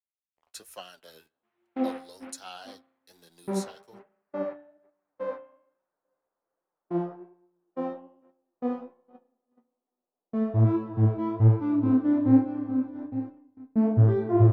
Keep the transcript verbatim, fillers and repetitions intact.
to find a, a low tide in the news cycle.